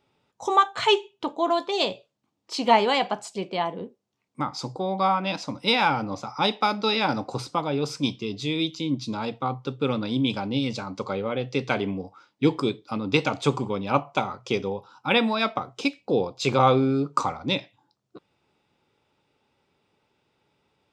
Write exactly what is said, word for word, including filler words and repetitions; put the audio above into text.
細かいところで違いはやっぱつけてある。まあそこがね、その Air のさ、iPad Air のコスパが良すぎてじゅういちインチの iPad Pro の意味がねえじゃんとか言われてたりもよくあの出た直後にあったけど、あれもやっぱ結構違うからね。